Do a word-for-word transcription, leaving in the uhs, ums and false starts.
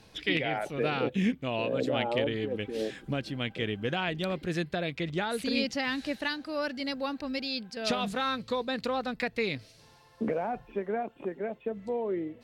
Scherzo, dai. No, eh, ma ci dai, mancherebbe. Ma ci mancherebbe. Dai, andiamo a presentare anche gli altri. Sì, c'è anche Franco Ordine, buon pomeriggio. Ciao Franco, ben trovato anche a te. Grazie, grazie, grazie a voi.